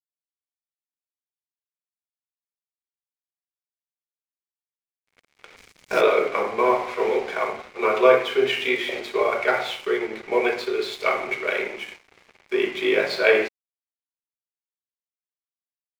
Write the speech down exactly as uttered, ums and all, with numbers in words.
Hello, I'm Mark from Allcam, and I'd like to introduce you to our gas spring monitor stand range, the G S A